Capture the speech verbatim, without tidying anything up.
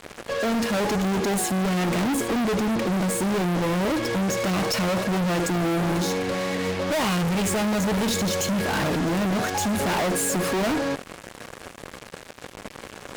Und heute geht es ja ganz unbedingt um das Seelengold und da tauchen wir heute nämlich, ja, würde ich sagen, mal so richtig tief ein, ne? Noch tiefer als zuvor.